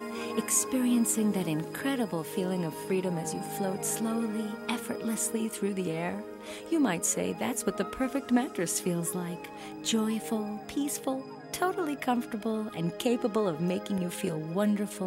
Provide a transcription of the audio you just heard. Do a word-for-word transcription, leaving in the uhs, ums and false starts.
experiencing that incredible feeling of freedom as you float slowly, effortlessly through the air. You might say that's what the perfect mattress feels like. Joyful, peaceful, totally comfortable, and capable of making you feel wonderful